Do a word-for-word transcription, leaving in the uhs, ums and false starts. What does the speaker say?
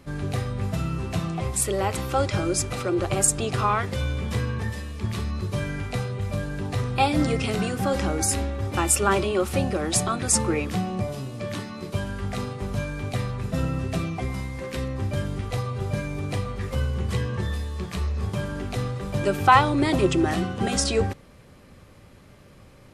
Select photos from the S D card. And you can view photos by sliding your fingers on the screen. The file management makes you